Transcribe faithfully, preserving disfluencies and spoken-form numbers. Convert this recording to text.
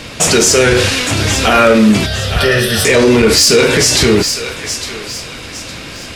So um, there's this element of circus to it.